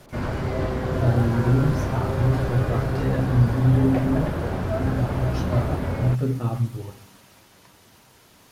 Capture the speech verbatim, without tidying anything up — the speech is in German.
Seinen Lebensabend verbrachte er in Lüneburg, in der Heimatstadt, wo er begraben wurde.